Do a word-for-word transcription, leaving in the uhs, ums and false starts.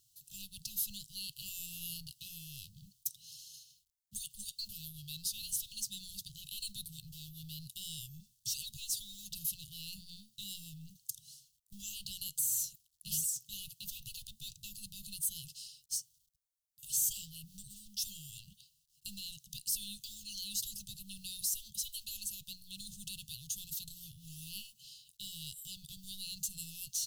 I would definitely add, um, written by a woman. So I guess feminist memoirs, but like any book written by a woman. Um, She Who Pays Her, definitely. Mm-hmm. Um, Why Dunnits is like, if I pick up a book, back of the book and it's like, Sally or John, and then, but, so you already, like, you start the book and you know some, something bad has happened, you know who did it, but you're trying to figure out why. Uh, I'm, I'm really into that.